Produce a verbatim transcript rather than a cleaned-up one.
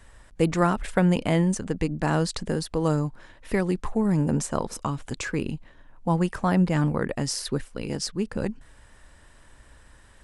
They dropped from the ends of the big boughs to those below, fairly pouring themselves off the tree, while we climbed downward as swiftly as we could.